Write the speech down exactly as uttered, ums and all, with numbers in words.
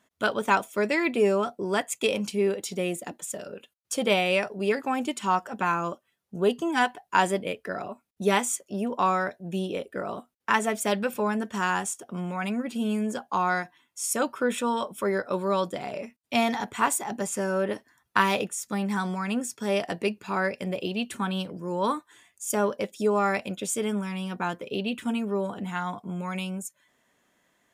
But without further ado, let's get into today's episode. Today, we are going to talk about waking up as an it girl. Yes, you are the it girl. As I've said before in the past, morning routines are so crucial for your overall day. In a past episode, I explained how mornings play a big part in the eighty twenty rule. So if you are interested in learning about the eighty twenty rule and how mornings